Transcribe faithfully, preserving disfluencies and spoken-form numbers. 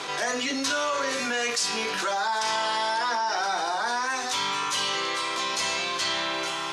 and you know it makes me cry.